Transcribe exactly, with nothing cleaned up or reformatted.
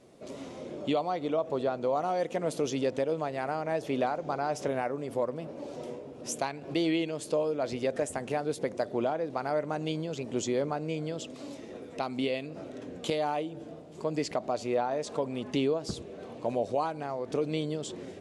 Y vamos a seguirlo apoyando. Van a ver que nuestros silleteros mañana van a desfilar, van a estrenar uniforme. Están divinos todos, las silletas están quedando espectaculares, van a haber más niños, inclusive más niños también que hay con discapacidades cognitivas, como Juana, otros niños